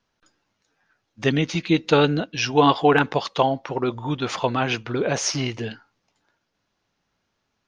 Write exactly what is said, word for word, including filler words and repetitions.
Des méthylkétones jouent un rôle important pour le goût de fromage bleu acide.